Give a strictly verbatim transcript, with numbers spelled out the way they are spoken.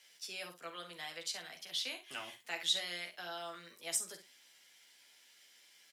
tie jeho problémy najväčšie a najťažšie. No. Takže um, ja som to